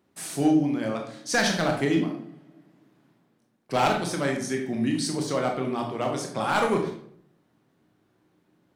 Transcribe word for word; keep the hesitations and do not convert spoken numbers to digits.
fogo nela. Você acha que ela queima? Claro que você vai dizer comigo, se você olhar pelo natural, vai ser claro.